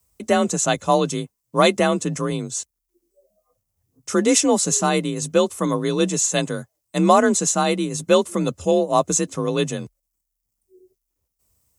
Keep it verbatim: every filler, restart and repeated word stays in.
down to psychology, right down to dreams. Traditional society is built from a religious center, and modern society is built from the pole opposite to religion.